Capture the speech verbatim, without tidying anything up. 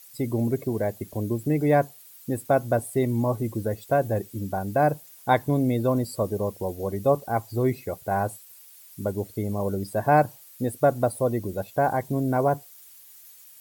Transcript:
گمرک ولایت کندوز میگوید نسبت به سه ماه گذشته در این بندر اکنون میزان صادرات و واردات افزایش یافته است. به گفته مولوی سحر نسبت به سال گذشته اکنون نود